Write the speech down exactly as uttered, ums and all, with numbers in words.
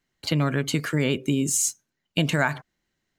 in order to create these interactive